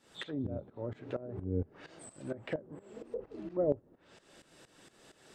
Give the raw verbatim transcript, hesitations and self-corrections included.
clean that twice a day. Yeah. And they kept, well,